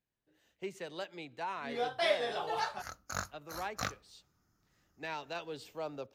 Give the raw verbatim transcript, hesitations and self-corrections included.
He said, let me die the death of the righteous. Now, that was from the